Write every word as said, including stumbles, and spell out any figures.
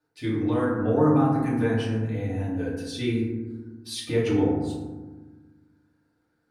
To learn more about the convention and uh, to see schedules